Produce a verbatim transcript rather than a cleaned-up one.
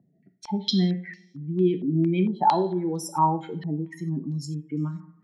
Technik, wie nehme ich Audios auf, unterlege sie mit Musik, wie mache ich